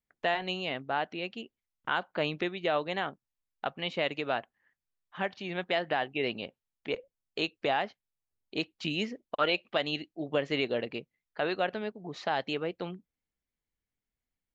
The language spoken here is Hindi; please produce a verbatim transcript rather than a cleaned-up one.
तय नहीं है। बात यह है कि आप कहीं पे भी जाओगे ना, अपने शहर के बाहर, हर चीज में प्याज डाल के देंगे। प्या- एक प्याज, एक चीज और एक पनीर ऊपर से रगड़ के। कभी कभार तो मेरे को गुस्सा आती है भाई, तुम